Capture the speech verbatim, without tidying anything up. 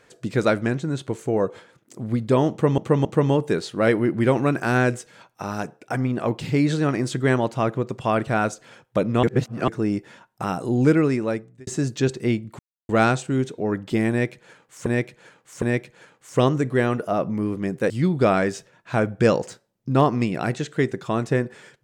because I've mentioned this before. We don't promote promote, promote this, right? We, we don't run ads. Uh, I mean, occasionally on Instagram, I'll talk about the podcast, but not basically, uh, literally, like, this is just a grassroots, organic, frantic, frantic, from the ground up movement that you guys have built. Not me. I just create the content